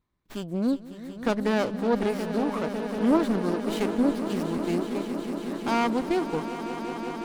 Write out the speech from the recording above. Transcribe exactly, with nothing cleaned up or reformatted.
Те дни, когда бодрость духа можно было почерпнуть из бутылки, а бутылку